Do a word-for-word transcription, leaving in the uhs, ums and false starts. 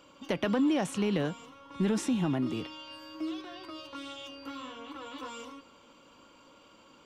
तटबंदी असलेलं नृसिंह मंदिर.